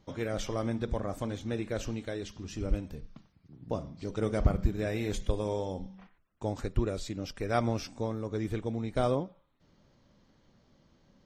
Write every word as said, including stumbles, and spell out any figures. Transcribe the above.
que era solamente por razones médicas única y exclusivamente. Bueno, yo creo que a partir de ahí es todo conjeturas. Si nos quedamos con lo que dice el comunicado,